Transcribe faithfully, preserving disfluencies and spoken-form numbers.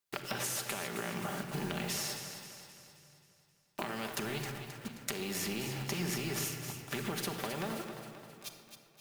A Skyrim, nice. Arma three, DayZ. DayZ is... people are still playing that?